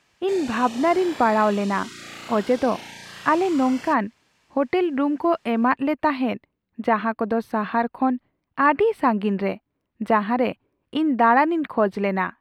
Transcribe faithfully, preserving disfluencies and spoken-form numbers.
ᱤᱧ ᱵᱷᱟᱵᱽᱱᱟ ᱨᱤᱧ ᱯᱟᱲᱟᱣ ᱞᱮᱱᱟ ᱚᱡᱮᱫᱚ ᱟᱞᱮ ᱱᱚᱝᱠᱟᱱ ᱦᱳᱴᱮᱞ ᱨᱩᱢ ᱠᱚ ᱮᱢᱟᱫ ᱞᱮ ᱛᱟᱦᱮᱸᱫ ᱡᱟᱦᱟᱸ ᱠᱚᱫᱚ ᱥᱟᱦᱟᱨ ᱠᱷᱚᱱ ᱟᱹᱰᱤ ᱥᱟᱺᱜᱤᱧ ᱨᱮ ᱡᱟᱦᱟᱸᱨᱮ ᱤᱧ ᱫᱟᱬᱟᱱᱤᱧ ᱠᱷᱚᱡ ᱞᱮᱱᱟ ᱾